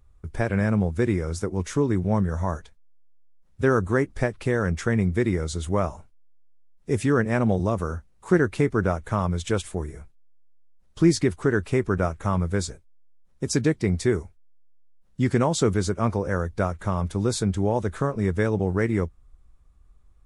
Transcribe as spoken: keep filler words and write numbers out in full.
Pet and animal videos that will truly warm your heart. There are great pet care and training videos as well. If you're an animal lover, Critter Caper dot com is just for you. Please give Critter Caper dot com a visit. It's addicting too. You can also visit Uncle Eric dot com to listen to all the currently available radio